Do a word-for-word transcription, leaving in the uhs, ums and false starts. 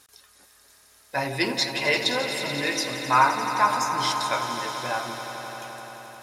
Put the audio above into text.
Bei Wind, Kälte, für Milz und Magen darf es nicht verwendet werden.